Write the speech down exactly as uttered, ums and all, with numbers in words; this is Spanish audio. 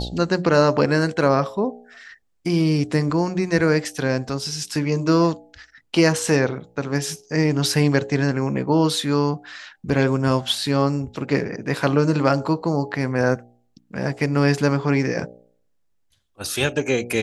es una temporada buena en el trabajo y tengo un dinero extra, entonces estoy viendo qué hacer. Tal vez, eh, no sé, invertir en algún negocio, ver alguna opción, porque dejarlo en el banco como que me da, me da que no es la mejor idea. Pues fíjate que, que